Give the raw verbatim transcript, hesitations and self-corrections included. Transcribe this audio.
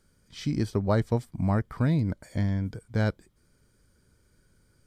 she is the wife of Mark Crane, and that